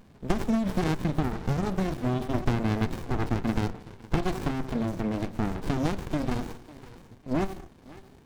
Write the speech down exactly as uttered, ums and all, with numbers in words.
This leaves the option to all of these rules and dynamics that are talking about. We just start to use the music form. So let's do that with